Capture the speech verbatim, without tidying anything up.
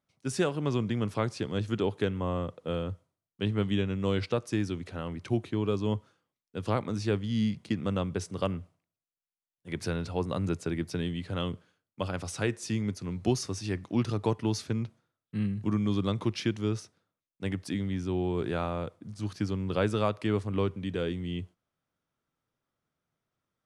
Das ist ja auch immer so ein Ding, man fragt sich immer, ich würde auch gerne mal, äh, wenn ich mal wieder eine neue Stadt sehe, so wie, keine Ahnung, wie Tokio oder so, dann fragt man sich ja, wie geht man da am besten ran? Da gibt es ja eine tausend Ansätze, da gibt es dann irgendwie, keine Ahnung, mach einfach Sightseeing mit so einem Bus, was ich ja ultra gottlos finde, mhm. wo du nur so lang kutschiert wirst. Dann gibt es irgendwie so, ja, such dir so einen Reiseratgeber von Leuten, die da irgendwie